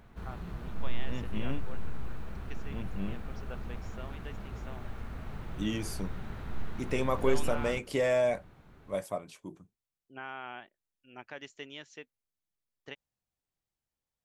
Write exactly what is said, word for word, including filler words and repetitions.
Ah, não conhece uhum. ali a força, porque você uhum. tem a força da flexão e da extensão, né? Isso. E tem uma coisa então, também na... que é... Vai, fala, desculpa. Na, na calistenia, você